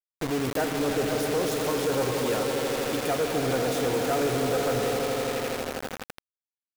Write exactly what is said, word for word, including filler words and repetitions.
comunitat no té pastors o jerarquia, i cada congregació local és independent.